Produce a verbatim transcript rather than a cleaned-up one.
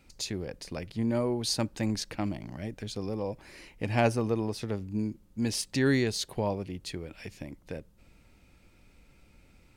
to it. Like, you know, something's coming, right? There's a little, it has a little sort of m- mysterious quality to it, I think, that